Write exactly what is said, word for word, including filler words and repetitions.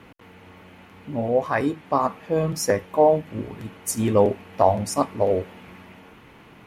我喺八鄉石崗湖烈志路盪失路